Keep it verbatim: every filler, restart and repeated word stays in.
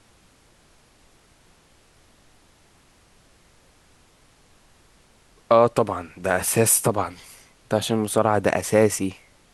اه طبعا ده اساس طبعا. ده عشان المصارعة ده اساسي.